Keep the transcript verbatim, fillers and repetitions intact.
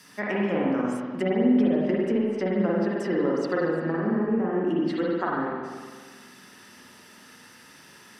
and candles. Then get a fifteen stem bunch of tulips for just nine ninety-nine each with pie.